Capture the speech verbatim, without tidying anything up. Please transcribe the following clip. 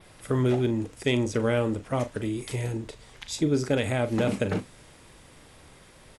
for moving things around the property, and she was going to have nothing.